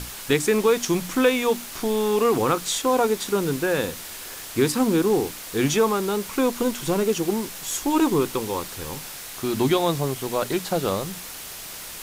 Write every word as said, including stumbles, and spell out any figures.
넥센과의 준 플레이오프를 워낙 치열하게 치렀는데 예상외로 엘지와 만난 플레이오프는 두산에게 조금 수월해 보였던 것 같아요. 그 노경원 선수가 일 차전